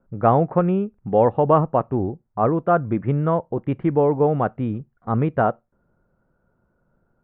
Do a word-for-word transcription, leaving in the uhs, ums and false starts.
গাঁওখনি বৰসবাহ পাতোঁ আৰু তাত বিভিন্ন অতিথিবৰ্গও মাতি আমি তাত